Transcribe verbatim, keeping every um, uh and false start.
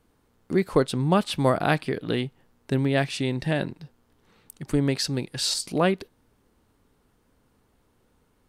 records much more accurately than we actually intend. If we make something a slight